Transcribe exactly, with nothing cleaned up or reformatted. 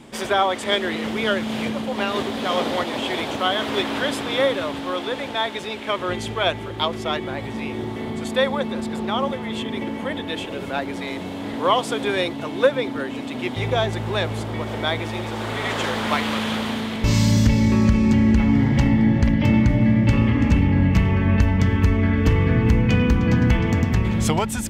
This is Alex Henry, and we are in beautiful Malibu, California, shooting triathlete Chris Lieto for a Living magazine cover and spread for Outside Magazine. So stay with us, because not only are we shooting the print edition of the magazine, we're also doing a living version to give you guys a glimpse of what the magazines of the future might look like. So what's this